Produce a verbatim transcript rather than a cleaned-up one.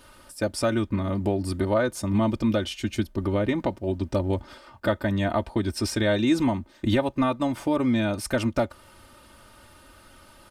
Абсолютно болт забивается. Но мы об этом дальше чуть-чуть поговорим по поводу того, как они обходятся с реализмом. Я вот на одном форуме, скажем так,